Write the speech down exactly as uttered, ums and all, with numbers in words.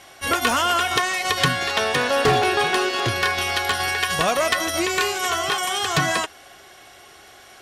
Bharatji